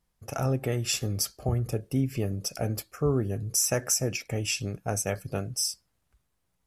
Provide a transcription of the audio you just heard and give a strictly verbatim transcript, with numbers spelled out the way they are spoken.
The allegations point at deviant and prurient sex education as evidence.